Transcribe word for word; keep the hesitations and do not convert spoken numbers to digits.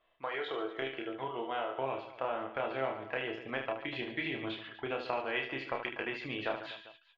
ma ei usu, et kõigil on hullumaja kohaselt ajanud pea segamini täiesti metafüüsiline küsimus, kuidas saada Eestis kapitalismi isaks.